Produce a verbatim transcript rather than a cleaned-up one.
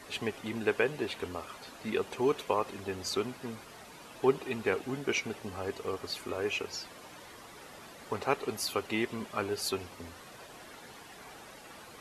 ich mit ihm lebendig gemacht, die ihr tot wart in den Sünden und in der Unbeschnittenheit eures Fleisches, und hat uns vergeben alle Sünden.